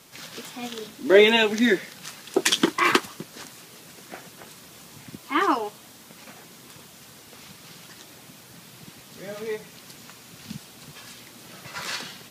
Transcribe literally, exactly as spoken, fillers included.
It's heavy. Bring it over here. Ow. Ow. Bring it over here.